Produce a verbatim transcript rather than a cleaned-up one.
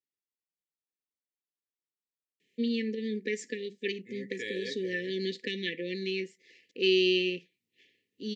Comiéndome un pescado frito, un pescado Ok, ok. sudado, unos camarones, eh, y